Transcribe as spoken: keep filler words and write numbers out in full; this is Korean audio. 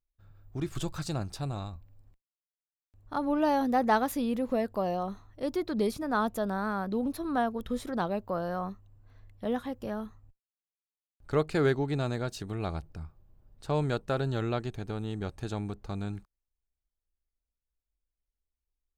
우리 부족하진 않잖아. 아, 몰라요. 난 나가서 일을 구할 거예요. 애들도 넷이나 나왔잖아. 농촌 말고 도시로 나갈 거예요. 연락할게요. 그렇게 외국인 아내가 집을 나갔다. 처음 몇 달은 연락이 되더니 몇 해 전부터는